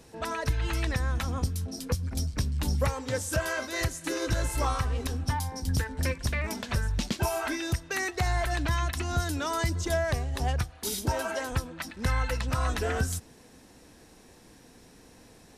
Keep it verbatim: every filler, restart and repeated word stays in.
Body now, from your service to the swine. You've been dead and now to anoint your head with wisdom, knowledge, and understanding.